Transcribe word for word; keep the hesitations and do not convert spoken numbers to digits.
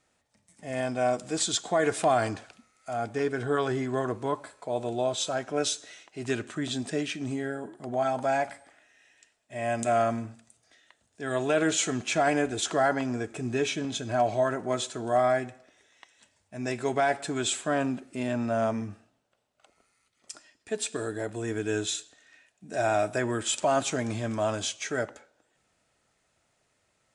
And uh, this is quite a find. Uh, David Hurley, he wrote a book called The Lost Cyclist. He did a presentation here a while back. And um, there are letters from China describing the conditions and how hard it was to ride. And they go back to his friend in um, Pittsburgh, I believe it is. Uh, they were sponsoring him on his trip.